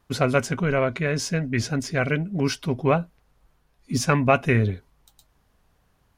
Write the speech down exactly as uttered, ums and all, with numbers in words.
Erasmus aldatzeko erabakia ez zen bizantziarren gustukoa izan bate ere.